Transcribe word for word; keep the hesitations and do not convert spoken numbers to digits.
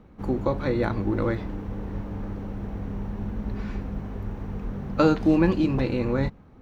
กูก็พยายามกูนะเว้ยเออกูแม่งอินไปเองเว้ย